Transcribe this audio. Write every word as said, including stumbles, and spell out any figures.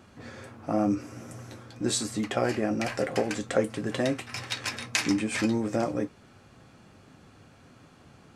Um, this is the tie down nut that holds it tight to the tank. You just remove that like